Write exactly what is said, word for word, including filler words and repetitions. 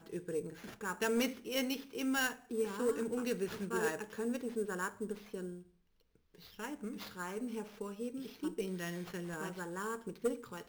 übrigens, damit ihr nicht immer ja, so im Ungewissen bleibt. Können wir diesen Salat ein bisschen beschreiben, beschreiben hervorheben? Ich liebe ihn, deinen Salat. Salat mit Wildkräutern.